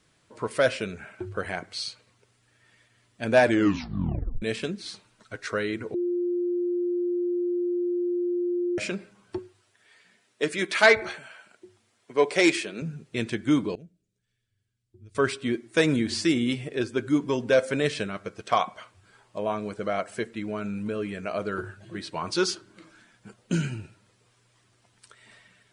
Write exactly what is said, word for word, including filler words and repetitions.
profession, perhaps, and that is technicians, a trade or profession. If you type vocation into Google, the first you, thing you see is the Google definition up at the top, along with about fifty-one million other responses.